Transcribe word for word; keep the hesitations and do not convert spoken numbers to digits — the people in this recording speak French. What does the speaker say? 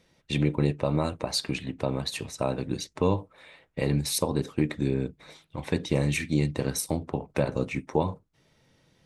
Je me connais pas mal parce que je lis pas mal sur ça avec le sport. Et elle me sort des trucs de... En fait, il y a un jus qui est intéressant pour perdre du poids.